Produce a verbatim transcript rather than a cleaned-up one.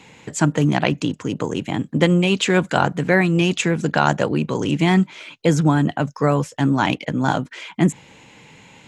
It's something that I deeply believe in. The nature of God, the very nature of the God that we believe in, is one of growth and light and love. And